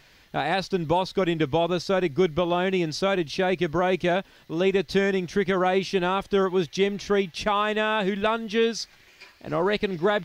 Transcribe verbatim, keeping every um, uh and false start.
Uh, Aston Boss got into bother, so did Good Baloney, and so did Shaker Breaker. Leader turning Trickeration. After it was Gem Tree China, who lunges, and I reckon grab